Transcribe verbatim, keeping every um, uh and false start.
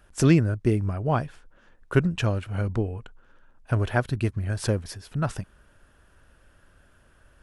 Selina, being my wife, couldn't charge for her board and would have to give me her services for nothing.